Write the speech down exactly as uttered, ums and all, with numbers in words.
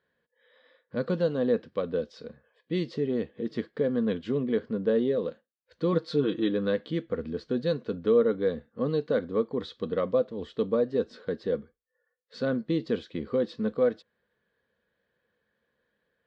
А куда на лето податься? В Питере, этих каменных джунглях, надоело. В Турцию или на Кипр для студента дорого, он и так два курса подрабатывал, чтобы одеться хотя бы. Сам питерский, хоть на квартиру.